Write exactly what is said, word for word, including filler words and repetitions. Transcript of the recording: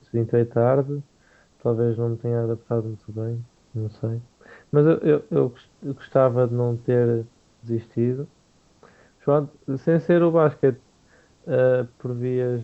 Se entrei tarde, talvez não me tenha adaptado muito bem, não sei. Mas eu, eu, eu gos- eu gostava de não ter desistido. Pronto, sem ser o basquete, eh, por vias